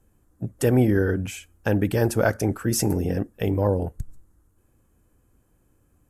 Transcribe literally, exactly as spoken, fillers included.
demiurge and began to act increasingly amoral.